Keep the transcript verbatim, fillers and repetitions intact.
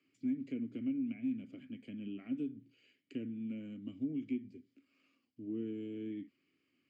اتنين كانوا كمان معانا، فاحنا كان العدد كان مهول جدا. و